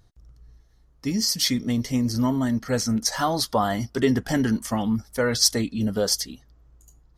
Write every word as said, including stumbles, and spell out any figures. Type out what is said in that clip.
The institute maintains an online presence housed by, but independent from, Ferris State University.